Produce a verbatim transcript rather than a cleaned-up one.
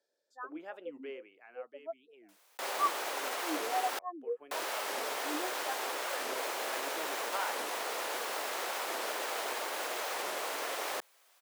But we have a new baby, and our baby is... But when you get it